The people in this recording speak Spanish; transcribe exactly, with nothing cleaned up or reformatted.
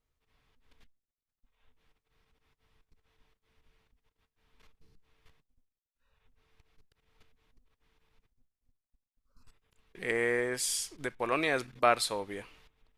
Es de Polonia, es Varsovia.